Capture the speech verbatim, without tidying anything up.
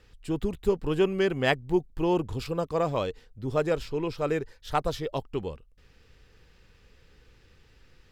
চতুর্থ প্রজন্মের ম্যাকবুক প্রোর ঘোষণা করা হয় দুহাজার ষোল সালের সাতাশে অক্টোবর